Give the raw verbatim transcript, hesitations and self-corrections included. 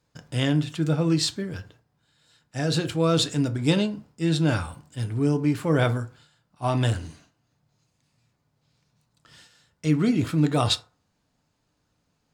and to the Holy Spirit, as it was in the beginning, is now, and will be forever. Amen. A reading from the Gospel